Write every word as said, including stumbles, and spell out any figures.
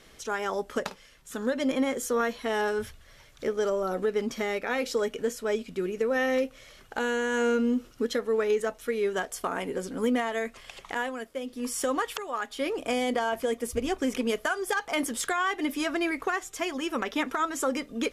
dry, I'll put some ribbon in it, so I have a little uh, ribbon tag. I actually like it this way. You could do it either way. Um, whichever way is up for you, that's fine. It doesn't really matter. And I want to thank you so much for watching, and uh, if you like this video, please give me a thumbs up and subscribe, and if you have any requests, hey, leave them. I can't promise I'll get, get